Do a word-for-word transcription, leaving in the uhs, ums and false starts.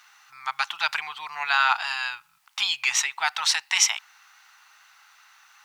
ha battuto al primo turno la eh, Tig sei quattro sette sei.